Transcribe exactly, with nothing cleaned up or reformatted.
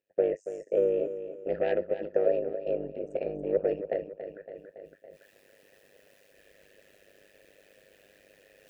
pues eh, mejorar un poquito en, en, en dibujo digital.